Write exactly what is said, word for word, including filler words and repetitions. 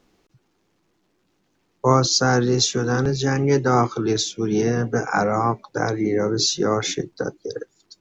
با سرریز شدن جنگ داخلی سوریه به عراق، درگیریها بسیار شدت گرفت.